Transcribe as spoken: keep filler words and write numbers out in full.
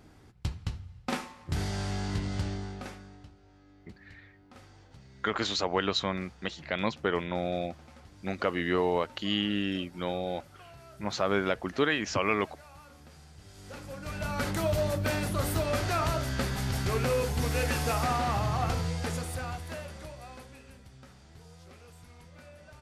Creo que sus abuelos son mexicanos, pero no, nunca vivió aquí, no, no sabe de la cultura y solo lo...